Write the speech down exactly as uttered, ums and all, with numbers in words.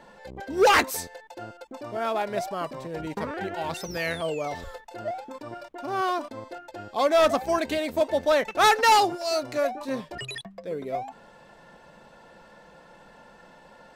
What? Well, I missed my opportunity to be awesome there. Oh, well. Ah. Oh, no, it's a fornicating football player. Oh, no! Oh, good. There we go.